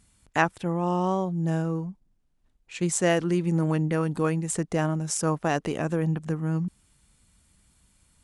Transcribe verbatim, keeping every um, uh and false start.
After all, no, she said, leaving the window and going to sit down on the sofa at the other end of the room.